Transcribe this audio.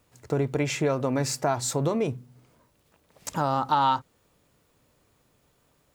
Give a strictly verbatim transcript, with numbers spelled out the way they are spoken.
ktorý prišiel do mesta Sodomy a